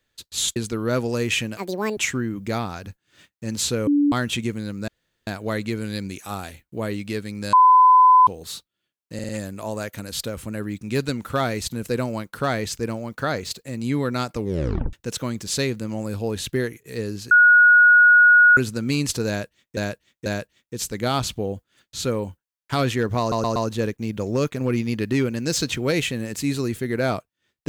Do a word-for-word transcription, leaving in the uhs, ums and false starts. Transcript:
is the revelation of the one true God. And so why aren't you giving them that? Why are you giving them the eye? Why are you giving them and all that kind of stuff whenever you can give them Christ? And if they don't want Christ, they don't want Christ. And you are not the one that's going to save them. Only the Holy Spirit is. What is the means to that? That that it's the gospel. So how is your apologetic need to look, and what do you need to do? And in this situation, it's easily figured out.